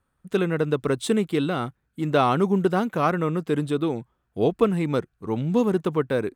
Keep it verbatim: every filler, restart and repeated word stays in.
த்துல நடந்த பிரச்சனைக்கு எல்லாம் இந்த அணுகுண்டு தான் காரணம்னு தெரிஞ்சதும் ஓப்பன்ஹைமர் ரொம்ப வருத்தப்பட்டாரு.